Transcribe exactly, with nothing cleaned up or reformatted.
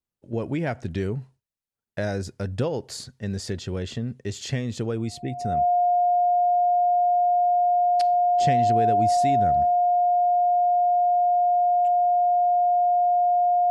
what we have to do as adults in the situation is change the way we speak to them. Change the way that we see them.